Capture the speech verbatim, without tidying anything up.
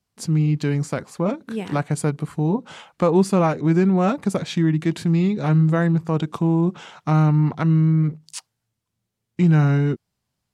to me doing sex work, yeah. like I said before, but also like within work is actually really good for me. I'm very methodical. Um, I'm, you know,